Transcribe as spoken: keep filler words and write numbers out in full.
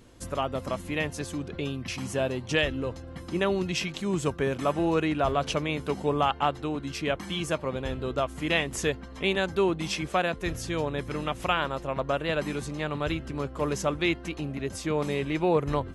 strada tra Firenze Sud e Incisa Reggello. In A undici chiuso per lavori l'allacciamento con la A dodici a Pisa provenendo da Firenze, e in A dodici fare attenzione per una frana tra la barriera di Rosignano Marittimo e Colle Salvetti in direzione Livorno.